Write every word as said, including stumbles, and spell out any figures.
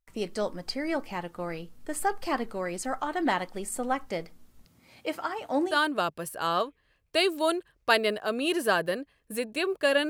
the adult material category, the subcategories are automatically selected. If I only... तान वापस आव, ते वोन पन्यन अमीर ज़ादन ज़ि तिम करन